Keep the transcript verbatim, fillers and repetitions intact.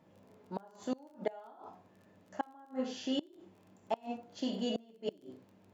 Masoor Dal Kamameshi and Chigenabe